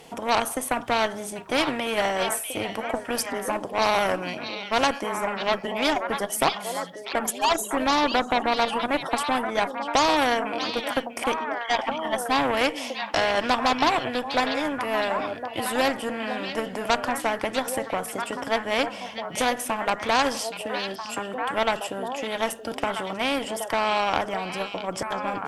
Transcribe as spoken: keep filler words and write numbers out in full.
Endroit assez sympa à visiter, mais euh, c'est beaucoup plus des endroits, euh, voilà, des endroits de nuit, on peut dire ça. Comme ça, sinon, bah, pendant la journée, franchement, il n'y a pas euh, de trucs hyper intéressants, ouais. Euh, normalement, le planning euh, usuel d'une, de, de vacances à Agadir, c'est quoi? C'est tu te réveilles, direction la plage, tu, tu, voilà, tu, tu y restes toute la journée jusqu'à, allez, on dirait, on va dire